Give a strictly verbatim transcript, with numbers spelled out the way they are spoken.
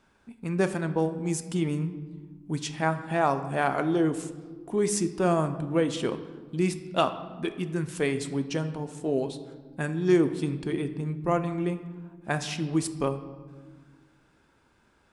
Indefinable misgiving, which have held her aloof, quickly turned to Rachel, lifted up the hidden face with gentle force, and looked into it imploringly as she whispered,